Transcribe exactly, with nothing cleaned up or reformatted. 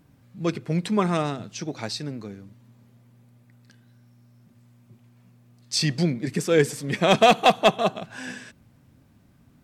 뭐 이렇게 봉투만 하나 주고 가시는 거예요. 지붕 이렇게 써야 있었습니다.